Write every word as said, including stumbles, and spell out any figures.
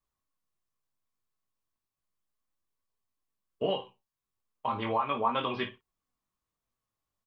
哦，哦，你玩的玩的东西